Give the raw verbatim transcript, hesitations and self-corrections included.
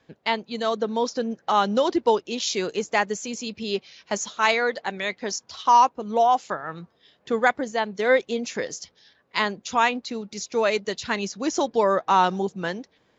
And, you know, the most uh, notable issue is that the C C P has hired America's top law firm to represent their interest and trying to destroy the Chinese whistleblower uh, movement